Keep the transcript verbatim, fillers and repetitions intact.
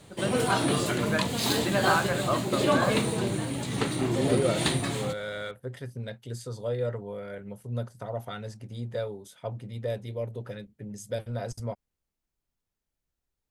وفكرة انك لسه صغير والمفروض انك تتعرف على ناس جديدة وصحاب جديدة، دي برضو كانت بالنسبة لنا أزمة